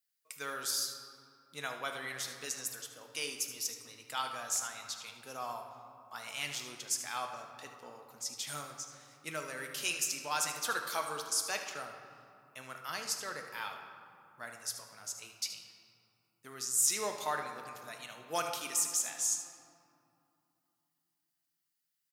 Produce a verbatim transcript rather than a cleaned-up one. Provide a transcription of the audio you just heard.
there's, you know, whether you're interested in business, there's Bill Gates, music, Lady Gaga, science, Jane Goodall, Maya Angelou, Jessica Alba, Pitbull, Quincy Jones, you know, Larry King, Steve Wozniak. It sort of covers the spectrum. And when I started out writing this book when I was eighteen, there was zero part of me looking for that, you know, one key to success.